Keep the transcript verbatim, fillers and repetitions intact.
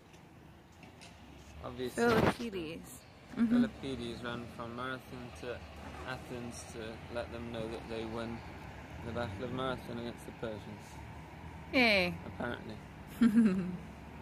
Obviously, Philippides. Mm-hmm. Philippides ran from Marathon to Athens to let them know that they won the Battle of Marathon against the Persians. Yay! Apparently.